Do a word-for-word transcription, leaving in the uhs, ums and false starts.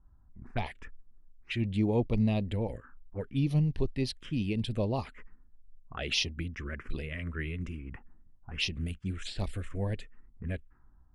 In fact, should you open that door, or even put this key into the lock, I should be dreadfully angry indeed. I should make you suffer for it in a